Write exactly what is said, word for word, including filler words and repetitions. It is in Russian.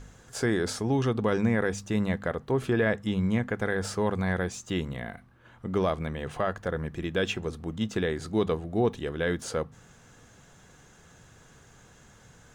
Служат больные растения картофеля и некоторые сорные растения. Главными факторами передачи возбудителя из года в год являются